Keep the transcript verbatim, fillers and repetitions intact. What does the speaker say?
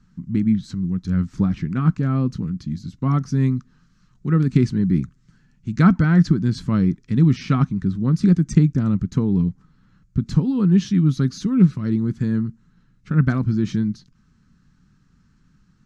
maybe somebody wanted to have flasher knockouts, wanted to use this boxing, whatever the case may be. He got back to it in this fight, and it was shocking because once he got the takedown on Pitolo, Pitolo initially was like sort of fighting with him, trying to battle positions.